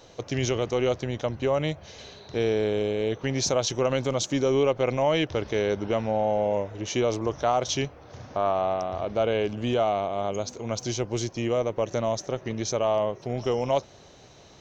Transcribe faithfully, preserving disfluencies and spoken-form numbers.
ottimi giocatori, ottimi campioni, e quindi sarà sicuramente una sfida dura per noi, perché dobbiamo riuscire a sbloccarci, a, a dare il via a una striscia positiva da parte nostra, quindi sarà comunque un ottimo